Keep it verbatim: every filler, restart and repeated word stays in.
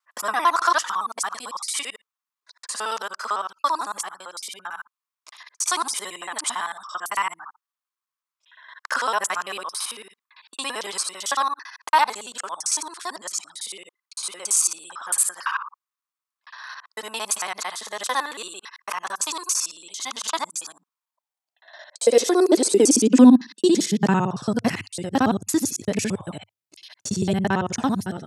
怎么歌唱才有趣？所有的课都能才有趣吗？兴趣的源泉何在呢？课才有趣，意味着学生带着一种兴奋的情绪学习和思考，对面前展示的真理感到惊奇甚至震惊。学生在学习中意识到和感觉到自己的智慧，体验到创造的